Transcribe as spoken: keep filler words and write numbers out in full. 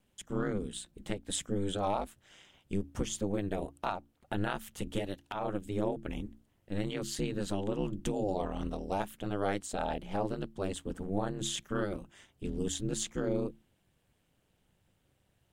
screws. You take the screws off, you push the window up enough to get it out of the opening, and then you'll see there's a little door on the left and the right side held into place with one screw. You loosen the screw,